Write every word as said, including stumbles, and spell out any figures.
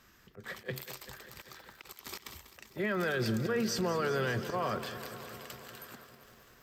Okay. Damn, that is way smaller than I thought.